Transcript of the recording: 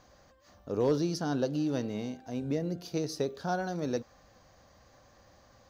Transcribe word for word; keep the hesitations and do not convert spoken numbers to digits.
रोज़ी सां लॻी वञे ऐं ॿियनि खे सेखारण में लॻी